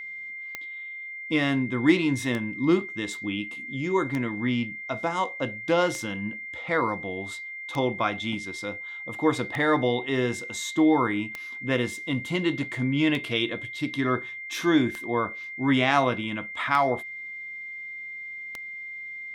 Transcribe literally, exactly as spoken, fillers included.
In the readings in Luke this week, you are going to read about a dozen parables told by Jesus. Uh, of course, a parable is a story that is intended to communicate a particular truth or reality in a powerful